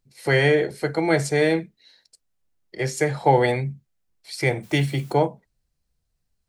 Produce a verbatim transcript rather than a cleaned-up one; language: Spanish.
Fue, fue como ese, ese joven científico